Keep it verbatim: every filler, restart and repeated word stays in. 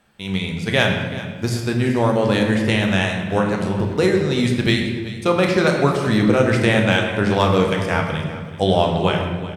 means. Again, this is the new normal. They understand that board times a little bit later than they used to be. So make sure that works for you, but understand that there's a lot of other things happening along the way.